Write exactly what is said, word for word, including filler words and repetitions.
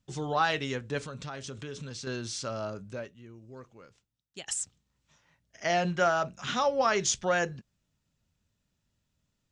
variety of different types of businesses uh, that you work with. Yes. And uh, how widespread